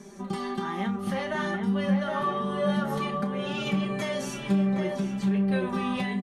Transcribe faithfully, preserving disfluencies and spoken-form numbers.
I am fed up with all of your greediness, with your trickery and